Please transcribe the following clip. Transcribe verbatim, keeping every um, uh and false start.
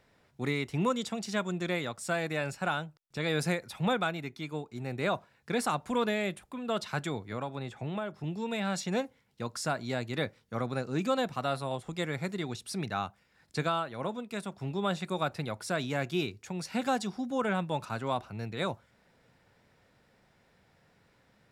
우리 딩모니 청취자분들의 역사에 대한 사랑 제가 요새 정말 많이 느끼고 있는데요. 그래서 앞으로는 조금 더 자주 여러분이 정말 궁금해하시는 역사 이야기를 여러분의 의견을 받아서 소개를 해드리고 싶습니다. 제가 여러분께서 궁금하실 것 같은 역사 이야기 총 세 가지 후보를 한번 가져와 봤는데요.